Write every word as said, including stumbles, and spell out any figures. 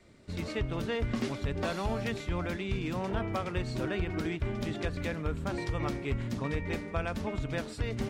Si c'est osé, on s'est allongé sur le lit, on a parlé soleil et pluie, jusqu'à ce qu'elle me fasse remarquer qu'on n'était pas là pour se bercer,